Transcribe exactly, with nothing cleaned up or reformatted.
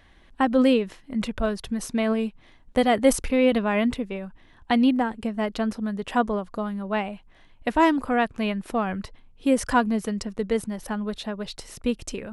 I believe, interposed Miss Maylie, that at this period of our interview I need not give that gentleman the trouble of going away. If I am correctly informed, he is cognizant of the business on which I wish to speak to you.